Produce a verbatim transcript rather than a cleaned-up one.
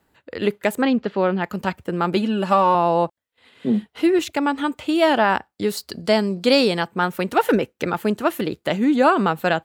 lyckas man inte få den här kontakten man vill ha och mm. hur ska man hantera just den grejen att man får inte vara för mycket, man får inte vara för lite. Hur gör man för att